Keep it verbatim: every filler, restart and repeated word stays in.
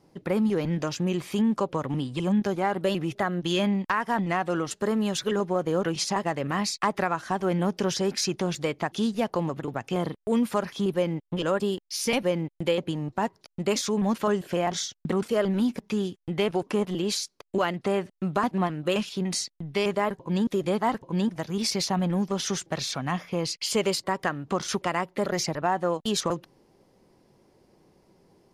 El premio en dos mil cinco por Million Dollar Baby también ha ganado los premios Globo de Oro y SAG. Además ha trabajado en otros éxitos de taquilla como Brubaker, Unforgiven, Glory, Seven, Deep Impact, The Sum of All Fears, Brutal Mighty, The Bucket List, Wanted, Batman Begins, The Dark Knight y The Dark Knight Rises. A menudo sus personajes se destacan por su carácter reservado y su autoridad.